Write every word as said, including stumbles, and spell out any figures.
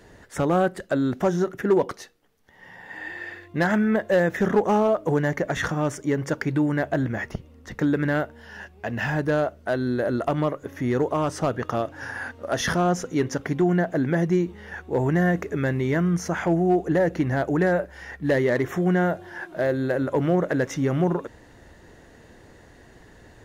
صلاة الفجر في الوقت. نعم، في الرؤى هناك أشخاص ينتقدون المهدي، تكلمنا عن هذا الأمر في رؤى سابقة. أشخاص ينتقدون المهدي وهناك من ينصحه، لكن هؤلاء لا يعرفون الأمور التي يمر